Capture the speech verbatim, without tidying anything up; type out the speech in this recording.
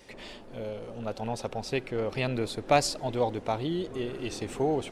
Euh, on a tendance à penser que rien ne se passe en dehors de Paris et, et c'est faux.